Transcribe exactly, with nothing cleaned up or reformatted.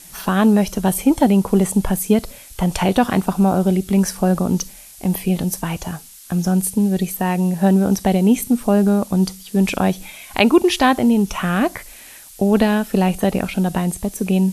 erfahren möchte, was hinter den Kulissen passiert, dann teilt doch einfach mal eure Lieblingsfolge und empfehlt uns weiter. Ansonsten würde ich sagen, hören wir uns bei der nächsten Folge und ich wünsche euch einen guten Start in den Tag oder vielleicht seid ihr auch schon dabei, ins Bett zu gehen.